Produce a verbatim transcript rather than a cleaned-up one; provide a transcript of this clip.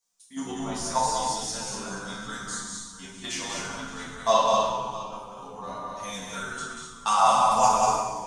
Fueled by Celsius Essential Energy Drinks, the official energy drink of Panthers. Ah,